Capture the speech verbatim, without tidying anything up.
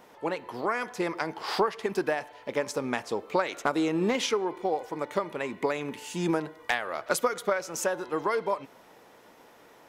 when it grabbed him and crushed him to death against a metal plate. Now, the initial report from the company blamed human error. A spokesperson said that the robot